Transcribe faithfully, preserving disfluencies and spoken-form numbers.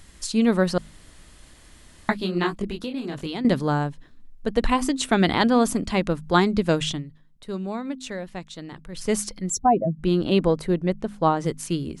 It's universal, marking not the beginning of the end of love, but the passage from an adolescent type of blind devotion to a more mature affection that persists in spite of being able to admit the flaws it sees.